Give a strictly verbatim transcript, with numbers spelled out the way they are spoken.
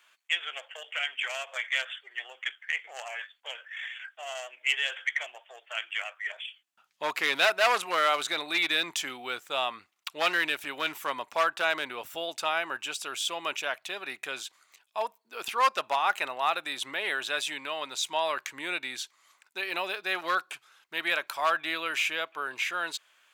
isn't a full-time job, I guess, when you look at pay-wise, but um, it has become a full-time job, yes. Okay, and that, that was where I was going to lead into with um, wondering if you went from a part-time into a full-time or just there's so much activity, because oh, throughout the Bakken, a lot of these mayors, as you know, in the smaller communities, they, you know, they, they work maybe at a car dealership or insurance.